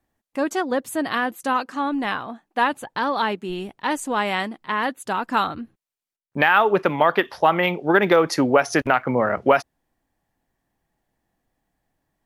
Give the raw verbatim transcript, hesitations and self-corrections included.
Go to libsyn ads dot com now. That's L I B S Y N ads dot com. Now with the market plummeting, we're going to go to Weston Nakamura. Weston